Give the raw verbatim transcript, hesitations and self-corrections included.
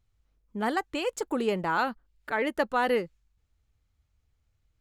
நல்லா தேய்ச்சு குளியேண்டா, கழுத்த பாரு.